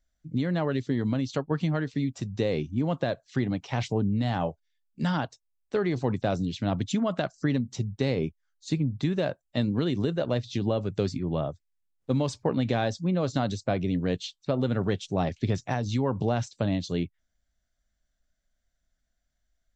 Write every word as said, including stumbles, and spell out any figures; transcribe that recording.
You're now ready for your money. Start working harder for you today. You want that freedom and cash flow now, not thirty or forty thousand years from now, but you want that freedom today so you can do that and really live that life that you love with those that you love. But most importantly, guys, we know it's not just about getting rich. It's about living a rich life, because as you're blessed financially,